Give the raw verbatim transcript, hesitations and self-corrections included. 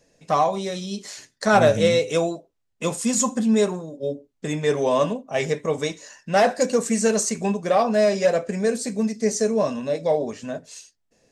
e tal. E aí, cara, Uhum. é, eu, eu fiz o primeiro, o primeiro ano, aí reprovei. Na época que eu fiz era segundo grau, né? E era primeiro, segundo e terceiro ano, não é igual hoje, né?